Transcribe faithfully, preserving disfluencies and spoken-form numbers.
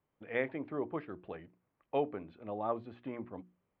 Acting through a pusher plate opens and allows the steam from